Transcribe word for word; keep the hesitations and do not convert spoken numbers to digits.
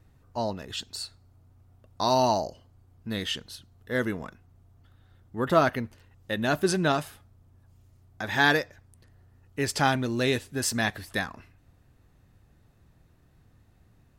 all nations. All nations. Everyone. We're talking, enough is enough. I've had it. It's time to lay the smack down.